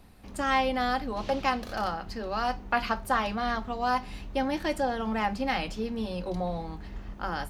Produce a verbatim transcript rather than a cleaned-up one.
ใจนะถือว่าเป็นการเอ่อถือว่าประทับใจมากเพราะว่ายังไม่เคยเจอโรงแรมที่ไหนที่มีอุโมงค์เอ่อ